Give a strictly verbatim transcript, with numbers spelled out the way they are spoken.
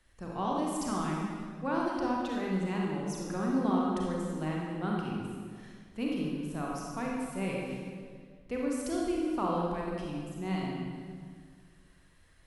Though all this time, while the doctor and his animals were going along towards the land of the monkeys, thinking themselves quite safe, they were still being followed by the king's men.